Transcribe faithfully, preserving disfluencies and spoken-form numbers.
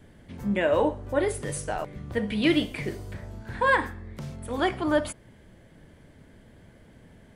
No, what is this though? The Beauty Coupe. Huh, it's a liquid lipstick.